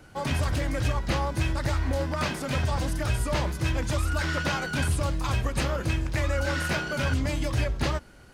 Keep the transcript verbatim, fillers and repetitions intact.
I came to drop bombs. I got more rhymes than the Bible's got psalms. And just like the prodigal son, I've returned. Anyone stepping on me, you'll get burned.